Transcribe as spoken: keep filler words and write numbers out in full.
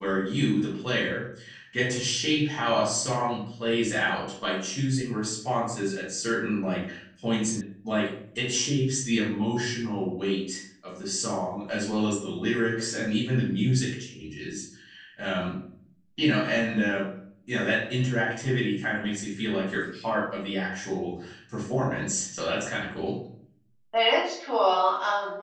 where you, the player, get to shape how a song plays out by choosing responses at certain like points and like it shapes the emotional weight of the song as well as the lyrics and even the music changes. Um, you know, and uh, you know that interactivity kind of makes you feel like you're part of the actual performance. So that's kind of cool. It is cool. Um,